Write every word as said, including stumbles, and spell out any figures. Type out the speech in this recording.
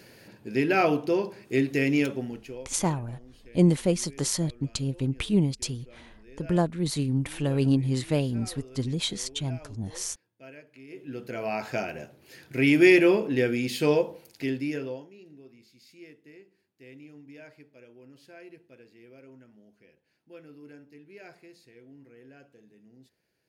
del auto, él tenía como chofer. This hour, in the face of the certainty of impunity, the blood resumed flowing in his veins with delicious gentleness. Para que lo trabajara. Rivero le avisó que el día domingo diecisiete tenía un viaje para Buenos Aires para llevar a una mujer. Bueno, durante el viaje, según relata el denunciante,